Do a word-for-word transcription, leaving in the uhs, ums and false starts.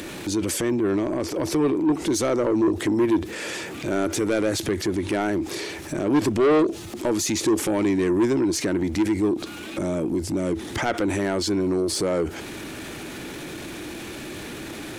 as a defender, and I, I thought it looked as though they were more committed uh, to that aspect of the game. Uh, with the ball, obviously still finding their rhythm, and it's going to be difficult uh, with no Pappenhausen and also